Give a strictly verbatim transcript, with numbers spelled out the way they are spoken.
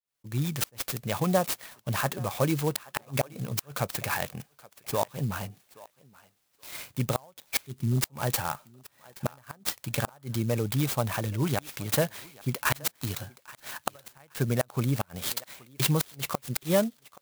des sechzehnten Jahrhunderts und hat über Hollywood Eingang in unsere Köpfe gehalten. So auch in meinen. Die Braut steht nun vom Altar. Meine Hand, die gerade die Melodie von Halleluja spielte, hielt eine ihre. Aber Zeit für Melancholie war nicht. Ich musste mich konzentrieren